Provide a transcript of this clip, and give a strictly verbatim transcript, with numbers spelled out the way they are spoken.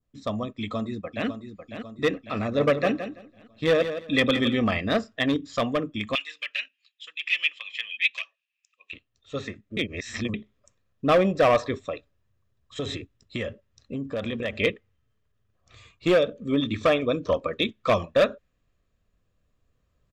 someone click on this button, on this button, on this then button, another button, button, here label will be minus, and if someone click on this button, so decrement function will be called. Okay, so see, anyways, now in JavaScript five, so see here in curly bracket, here we will define one property counter.